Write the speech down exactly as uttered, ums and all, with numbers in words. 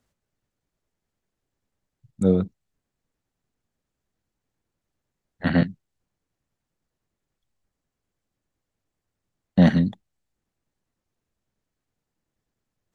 Evet. Hı hı. Hı hı.